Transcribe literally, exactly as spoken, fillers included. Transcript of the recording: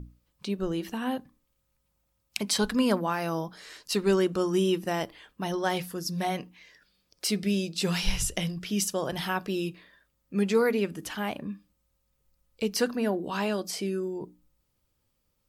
Do you believe that? It took me a while to really believe that my life was meant to be joyous and peaceful and happy majority of the time. It took me a while to